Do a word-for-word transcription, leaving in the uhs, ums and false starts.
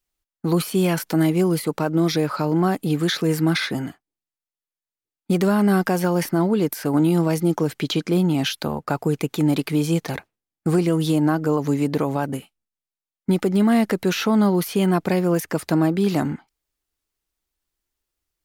Лусия остановилась у подножия холма и вышла из машины. Едва она оказалась на улице, у нее возникло впечатление, что какой-то кинореквизитор вылил ей на голову ведро воды. Не поднимая капюшона, Лусия направилась к автомобилям